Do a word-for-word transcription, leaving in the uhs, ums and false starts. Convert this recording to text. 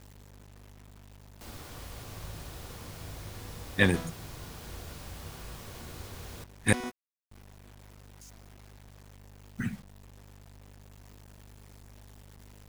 Evet. E